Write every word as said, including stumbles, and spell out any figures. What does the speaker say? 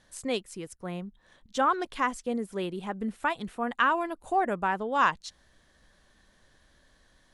"Snakes," he exclaimed. "John McCaskey and his lady have been frightened for an hour and a quarter by the watch."